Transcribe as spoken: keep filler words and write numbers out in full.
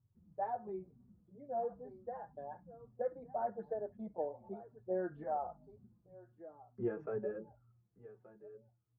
Sadly, you know this stat, Matt. seventy-five percent of people hate their jobs. Yes, I did.